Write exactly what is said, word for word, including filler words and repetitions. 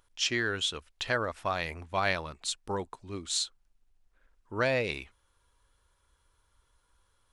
Cheers of terrifying violence broke loose. "Ray!"